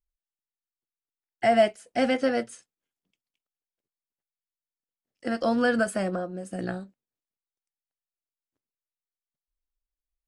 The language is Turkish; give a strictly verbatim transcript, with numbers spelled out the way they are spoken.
Evet, evet, evet. Evet, onları da sevmem mesela.